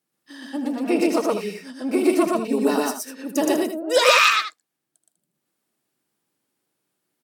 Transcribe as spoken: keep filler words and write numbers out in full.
I'm going to drop you. I'm going to drop you. Well, we've done it.